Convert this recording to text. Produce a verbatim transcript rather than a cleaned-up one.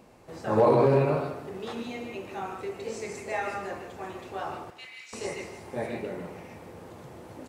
So what was it? The median income fifty-six thousand at the twenty twelve. Thank you very much.